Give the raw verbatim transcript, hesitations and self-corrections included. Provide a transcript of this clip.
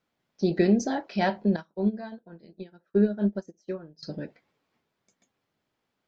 Die Günser kehrten nach Ungarn und in ihre früheren Positionen zurück.